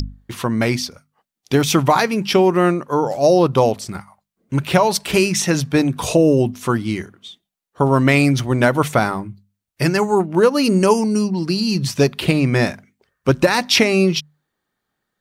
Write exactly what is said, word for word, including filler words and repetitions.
from Mesa. Their surviving children are all adults now. Mikkel's case has been cold for years. Her remains were never found, and there were really no new leads that came in. But that changed